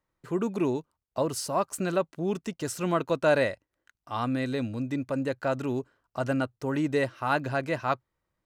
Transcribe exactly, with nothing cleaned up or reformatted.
ಹುಡುಗ್ರು ಅವ್ರ್ ಸಾಕ್ಸ್ನೆಲ್ಲ ಪೂರ್ತಿ ಕೆಸ್ರು ಮಾಡ್ಕೊತಾರೆ, ಆಮೇಲೆ ಮುಂದಿನ್ ಪಂದ್ಯಕ್ಕಾದ್ರೂ ಅದನ್ನ ತೊಳೀದೇ ಹಾಗ್ಹಾಗೇ ಹಾಕ್ತಾರೆ.